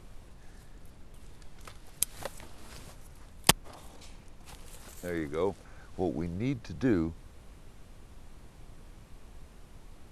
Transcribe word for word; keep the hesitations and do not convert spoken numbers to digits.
There you go. What we need to do